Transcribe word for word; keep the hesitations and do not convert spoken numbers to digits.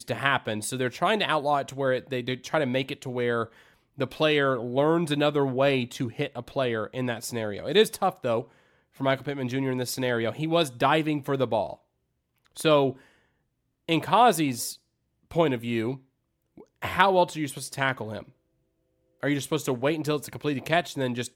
to happen. So they're trying to outlaw it to where it, they, they try to make it to where the player learns another way to hit a player in that scenario. It is tough, though, for Michael Pittman Junior in this scenario. He was diving for the ball. So in Kazi's point of view, how else are you supposed to tackle him? Are you just supposed to wait until it's a completed catch and then just